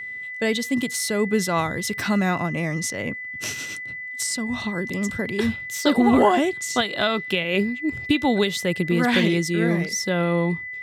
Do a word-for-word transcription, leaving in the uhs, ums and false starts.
But I just think it's so bizarre to come out on air and say, it's so hard being pretty. It's like, hard. What? Like, okay. People wish they could be as right, pretty as you, right. so...